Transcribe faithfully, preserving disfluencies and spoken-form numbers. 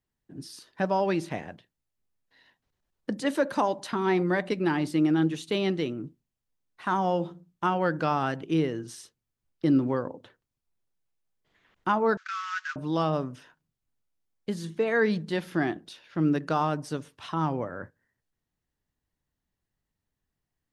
have always had a difficult time recognizing and understanding how our God is in the world. Our God of love is very different from the gods of power